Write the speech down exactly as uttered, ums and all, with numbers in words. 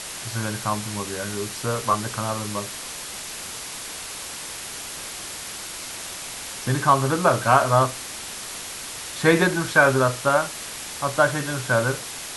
Bu sefer beni kandırmadı yani. Yoksa ben de kanardım bak. Seni kandırırlar. Rahat. Şey demişlerdir hatta. Hatta şey demişlerdir.